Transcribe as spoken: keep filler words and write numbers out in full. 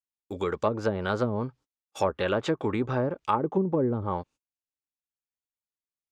उगडपाक जायना जावन हॉटेलाच्या कुडीभायर आडकून पडलां हांव.